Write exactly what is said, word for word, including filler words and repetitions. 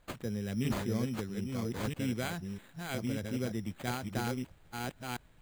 nella missione del ventotto operativa dedicata a